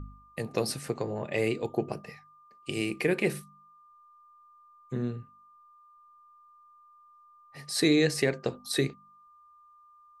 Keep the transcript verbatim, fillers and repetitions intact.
Entonces fue como, hey, ocúpate. Y creo que... mm, sí, es cierto, sí.